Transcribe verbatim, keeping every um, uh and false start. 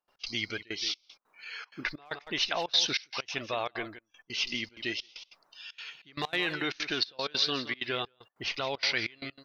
ich liebe dich, und mag nicht auszusprechen wagen, ich liebe dich. Die Maienlüfte säuseln wieder, ich lausche hin,